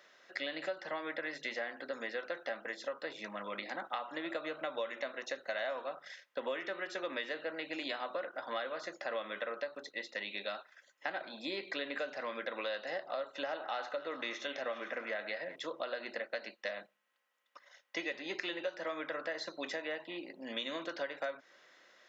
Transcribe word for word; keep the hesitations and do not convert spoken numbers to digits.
Clinical thermometer is design to the measure the temperature of the human body, है ना। आपने भी कभी अपना बॉडी टेम्परेचर कराया होगा, तो बॉडी टेम्परेचर को मेजर करने के लिए यहाँ पर हमारे पास एक थर्मामीटर होता है कुछ इस तरीके का, है ना। ये क्लिनिकल थर्मामीटर बोला जाता है। और फिलहाल आजकल तो डिजिटल थर्मामीटर भी आ गया है जो अलग ही तरह का दिखता है, ठीक है। तो ये क्लिनिकल थर्मामीटर होता है। इससे पूछा गया कि मिनिमम तो थर्टी फाइव